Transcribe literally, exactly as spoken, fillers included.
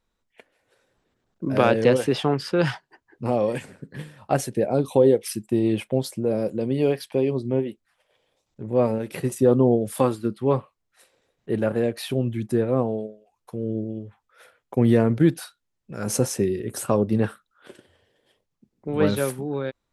Bah, tu Heu, es ouais. assez chanceux. Ah ouais. Ah, c'était incroyable, c'était, je pense, la la meilleure expérience de ma vie. Voir Cristiano en face de toi et la réaction du terrain en quand quand il y a un but, ah ça, c'est extraordinaire. Oui, Bref. j'avoue, ouais.